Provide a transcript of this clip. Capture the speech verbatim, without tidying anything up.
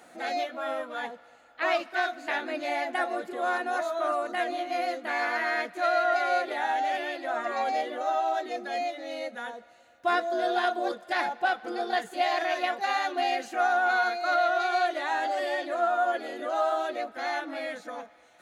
Да не бывать. Ай, как же мне да бутенушку, да не видать, ля-ля-ля-ля-ля-ля, да не видать. Поплыла будка, поплыла серая в камышок, ля-ля-ля-ля-ля, в камышок.